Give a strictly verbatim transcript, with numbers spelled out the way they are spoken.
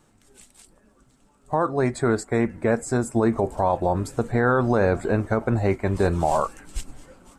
Partly to escape Getz's legal problems, the pair lived in Copenhagen, Denmark.